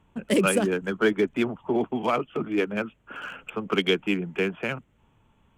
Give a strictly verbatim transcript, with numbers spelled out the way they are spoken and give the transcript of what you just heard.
Exact. Noi ne pregătim cu valsul vienesc, sunt pregătiri intense.